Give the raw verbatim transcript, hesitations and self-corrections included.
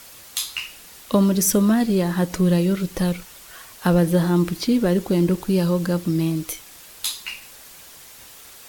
Omuri Somalia haturayo rutaro. Abazahambuki bari kwenda okwihaho gavumenti.